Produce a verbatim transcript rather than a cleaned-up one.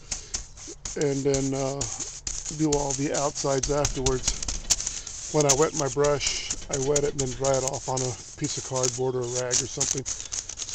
and then uh, do all the outsides afterwards. When I wet my brush, I wet it and then dry it off on a piece of cardboard or a rag or something.